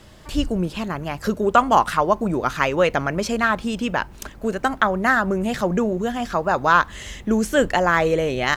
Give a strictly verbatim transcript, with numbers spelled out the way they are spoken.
ที่กูมีแค่นั้นไงคือกูต้องบอกเขาว่ากูอยู่กับใครเว้ยแต่มันไม่ใช่หน้าที่ที่แบบกูจะต้องเอาหน้ามึงให้เขาดูเพื่อให้เขาแบบว่ารู้สึกอะไรอะไรอย่างเงี้ย